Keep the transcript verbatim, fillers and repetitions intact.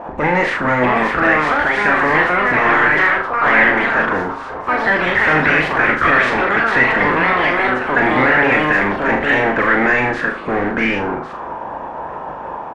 In this lonely place, there live large iron kettles. So deep that a person could sit in them, and many of them contain the remains of human beings.